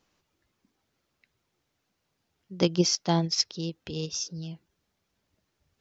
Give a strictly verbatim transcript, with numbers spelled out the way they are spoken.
дагестанские песни